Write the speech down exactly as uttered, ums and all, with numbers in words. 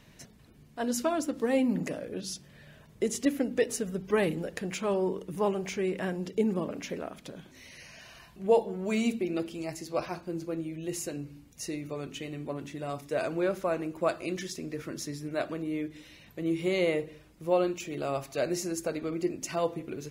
And as far as the brain goes, it's different bits of the brain that control voluntary and involuntary laughter. What we've been looking at is what happens when you listen to voluntary and involuntary laughter, and we are finding quite interesting differences in that when you when you hear voluntary laughter, and this is a study where we didn't tell people it was a